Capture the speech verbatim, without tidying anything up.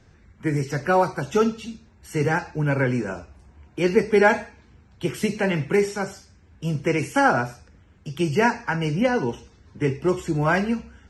desde Chacao hasta Chonchi, será una realidad. Es de esperar que existan empresas interesadas y que ya a mediados del próximo año